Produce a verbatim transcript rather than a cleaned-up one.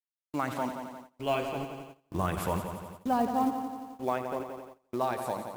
Life on. Life on. Life on. Life on. Life on. Life on.